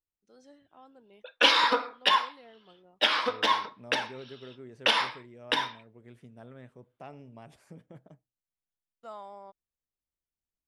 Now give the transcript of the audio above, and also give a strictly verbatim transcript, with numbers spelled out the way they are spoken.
Entonces abandoné. No, no puedo leer el manga. Eh, no, yo, yo creo que hubiese preferido abandonar porque el final me dejó tan mal. No.